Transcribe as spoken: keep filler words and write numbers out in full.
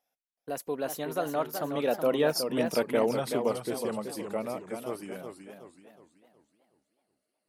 Les poblacions del nord són migratòries, mentre que una subespècie mexicana és resident.